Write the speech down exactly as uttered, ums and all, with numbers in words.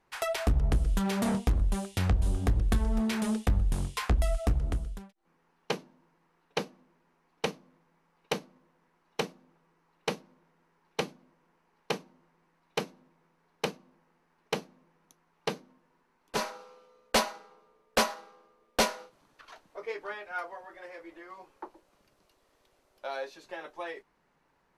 Okay, Brent, uh, what we're going to have you do uh, is just kind of play